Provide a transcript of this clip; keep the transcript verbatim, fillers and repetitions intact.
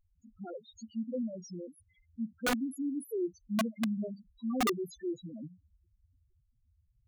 approach to capital maintenance has previously received independent high-level scrutiny.